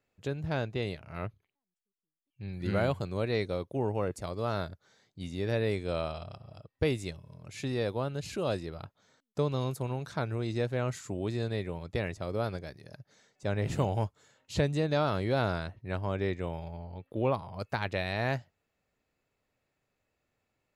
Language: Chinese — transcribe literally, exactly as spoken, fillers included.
侦探电影，嗯，里边有很多这个故事或者桥段，嗯、以及它这个背景世界观的设计吧，都能从中看出一些非常熟悉的那种电影桥段的感觉，像这种山间疗养院，然后这种古老大宅。